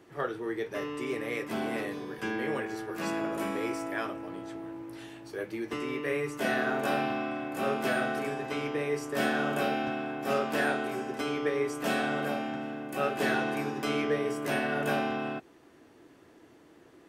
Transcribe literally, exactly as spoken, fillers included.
part is where we get that D and A at the end, where you may want to just work just kind of a bass down upon each one. So we have D with the D bass down, up, up, down, D with the D bass down, up, up, down, D with the D bass down, up, up, down, D with the D bass down, up.